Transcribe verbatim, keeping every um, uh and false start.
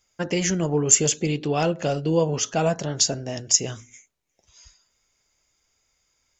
Mateix una evolució espiritual que el duu a buscar la transcendència.